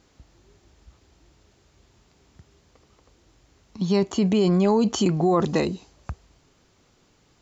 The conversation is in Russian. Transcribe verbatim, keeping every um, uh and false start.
я тебе не уйти гордой